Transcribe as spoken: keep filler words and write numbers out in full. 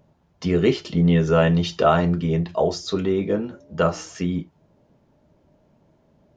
Die Richtlinie sei nicht dahingehend auszulegen, dass sie